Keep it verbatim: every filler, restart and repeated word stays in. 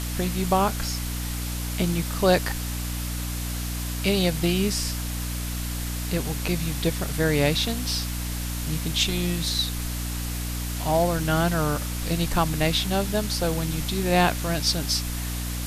preview box and you click any of these, it will give you different variations. You can choose all or none or any combination of them. So when you do that, for instance,